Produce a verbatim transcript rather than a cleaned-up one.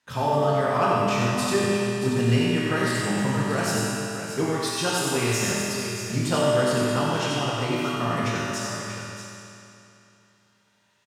Call on your auto insurance too with the Name Your Price tool from Progressive. It works just the way it sounds. You tell Progressive how much you want to pay for car insurance.